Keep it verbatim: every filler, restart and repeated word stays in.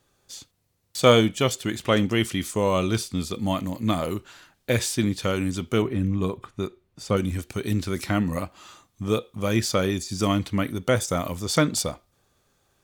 So just to explain briefly for our listeners that might not know, S-Cinetone is a built-in look that Sony have put into the camera that they say is designed to make the best out of the sensor.